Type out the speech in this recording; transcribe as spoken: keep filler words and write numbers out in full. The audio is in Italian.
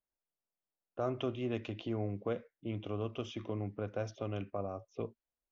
Tanto dire che chiunque, introdottosi con un pretesto nel palazzo